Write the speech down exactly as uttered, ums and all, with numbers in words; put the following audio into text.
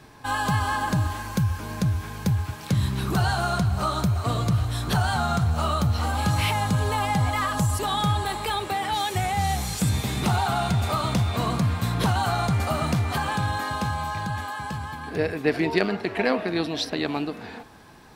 Definitivamente creo que Dios nos está llamando